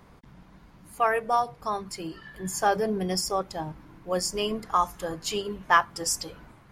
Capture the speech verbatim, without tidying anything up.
Faribault County in southern Minnesota was named after Jean Baptiste.